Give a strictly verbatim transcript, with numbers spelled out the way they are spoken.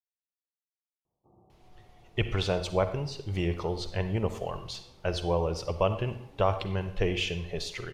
It presents weapons, vehicles, and uniforms, as well as abundant documentation history.